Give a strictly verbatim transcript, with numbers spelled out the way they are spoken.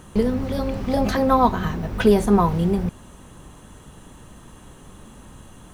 เรื่องเรื่องเรื่องข้างนอกอะค่ะแบบเคลียร์สมองนิดนึง